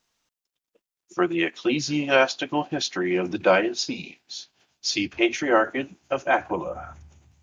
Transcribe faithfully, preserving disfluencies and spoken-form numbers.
For the ecclesiastical history of the diocese, see Patriarchate of Aquila.